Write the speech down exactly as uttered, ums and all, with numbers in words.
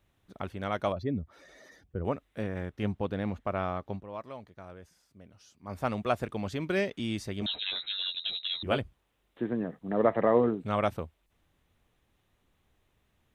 al final acaba siendo. Pero bueno, eh, tiempo tenemos para comprobarlo, aunque cada vez menos. Manzano, un placer como siempre y seguimos. Y vale. Sí, señor. Un abrazo, Raúl. Un abrazo.